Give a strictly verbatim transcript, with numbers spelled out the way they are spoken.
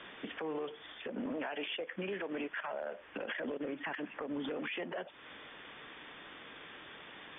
ბოლოს არის შექმნილი, რომელიც ხელოვნების სახელმწიფო მუზეუმშია და